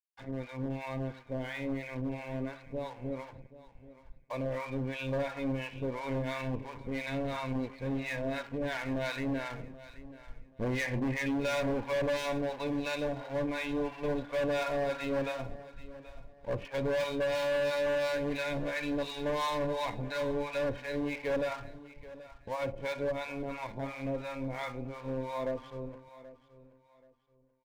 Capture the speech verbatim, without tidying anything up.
نحمده ونستعينه ونستغفره ونعوذ بالله من شرور أنفسنا ومن سيئات أعمالنا من يهده الله فلا مضل له ومن يضلل فلا هادي له وأشهد أن لا إله إلا الله وحده لا شريك له وأشهد أن محمدا عبده ورسوله